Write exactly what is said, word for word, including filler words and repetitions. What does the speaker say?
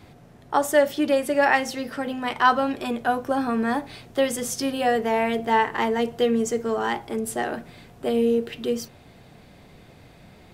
Also, a few days ago I was recording my album in Oklahoma. There's a studio there that I liked their music a lot, and so they produced